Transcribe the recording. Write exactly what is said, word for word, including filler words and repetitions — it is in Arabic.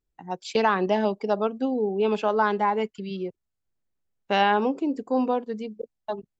هتشير عندها وكده برضو، وهي ما شاء الله عندها عدد كبير، فممكن تكون برضو دي بداية.